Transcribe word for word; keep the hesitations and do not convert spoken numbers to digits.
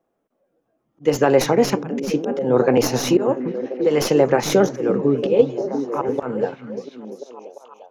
Des d'aleshores ha participat en l'organització de les celebracions de l'orgull gai a Uganda.